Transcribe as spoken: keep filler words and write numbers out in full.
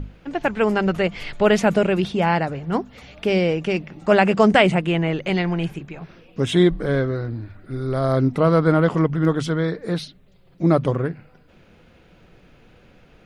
Empezar preguntándote por esa torre vigía árabe, ¿no? Que, que con la que contáis aquí en el en el municipio. Pues sí, eh, la entrada de Narejo lo primero que se ve es una torre.